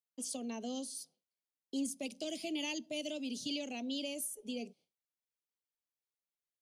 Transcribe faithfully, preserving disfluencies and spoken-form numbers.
Zona dos. Inspector General Pedro Virgilio Ramírez, director.